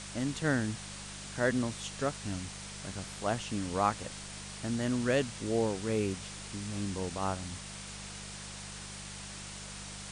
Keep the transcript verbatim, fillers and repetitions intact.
In turn, the Cardinal struck him like a flashing rocket, and then red war raged through Rainbow Bottom.